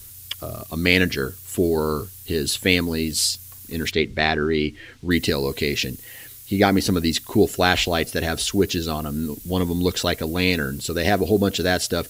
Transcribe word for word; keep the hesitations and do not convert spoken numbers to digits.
uh, a manager for his family's Interstate Battery retail location. He got me some of these cool flashlights that have switches on them. One of them looks like a lantern. So they have a whole bunch of that stuff.